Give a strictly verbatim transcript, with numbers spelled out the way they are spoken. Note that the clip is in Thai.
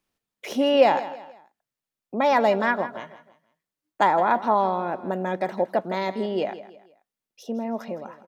พี่อะ ไม่อะไรมากหรอกนะ แต่ว่าพอมันมากระทบกับแม่พี่อะ พี่ไม่โอเคว่ะ